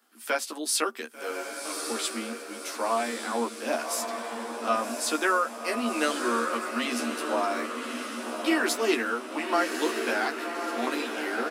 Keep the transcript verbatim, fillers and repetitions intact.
festival circuit. Of course, we, we try our best. Um, so there are any number of reasons why years later we might look back on a year